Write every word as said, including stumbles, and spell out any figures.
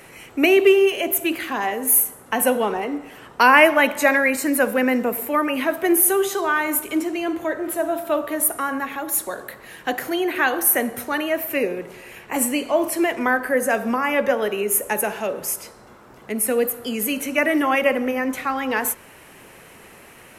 Maybe it's because, as a woman, I, like generations of women before me, have been socialized into the importance of a focus on the housework, a clean house and plenty of food, as the ultimate markers of my abilities as a host. And so it's easy to get annoyed at a man telling us